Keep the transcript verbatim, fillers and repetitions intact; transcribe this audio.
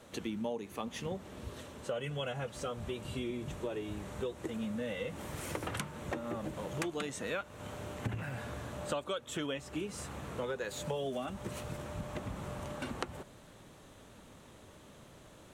to be multifunctional. So I didn't want to have some big, huge, bloody built thing in there. Um, I'll pull these out. So I've got two Eskies. I've got that small one.